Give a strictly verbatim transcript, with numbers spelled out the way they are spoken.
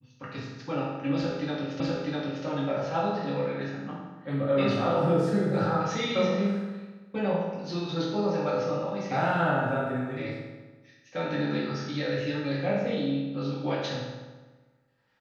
Pues, porque s bueno, primero se retiran porque se retiran porque estaban embarazados y luego regresan, ¿no? Emba Este embarazados. ajá, sí, sí, ¿Cómo? sí. Bueno, su su esposa se embarazó, ¿no? Y se Ah, estaban teniendo sí, hijos. estaban teniendo hijos y ya decidieron alejarse y los guachan.